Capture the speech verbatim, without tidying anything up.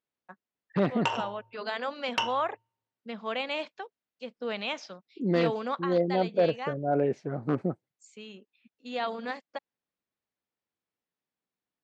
Por favor, yo gano mejor mejor en esto que tú en eso. Y Me a uno hasta suena le llega personal eso. sí, y a uno hasta